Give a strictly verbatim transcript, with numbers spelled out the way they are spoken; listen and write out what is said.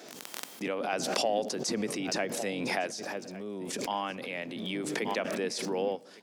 you know, as Paul to Timothy type thing has has moved on, and you've picked up this role.